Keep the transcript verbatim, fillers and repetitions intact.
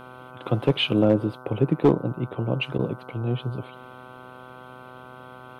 It contextualizes political and ecological explanations of